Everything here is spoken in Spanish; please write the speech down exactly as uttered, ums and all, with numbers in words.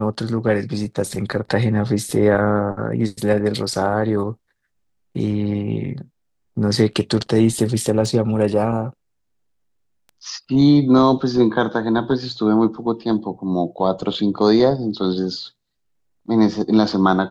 otros lugares visitaste en Cartagena? ¿Fuiste a Isla del Rosario? Y no sé qué tour te diste, ¿fuiste a la ciudad amurallada? Sí, no, pues en Cartagena pues estuve muy poco tiempo, como cuatro o cinco días, entonces en, ese- en la semana